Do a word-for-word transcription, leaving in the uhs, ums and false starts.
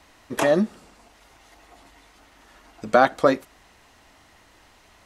pin, the back plate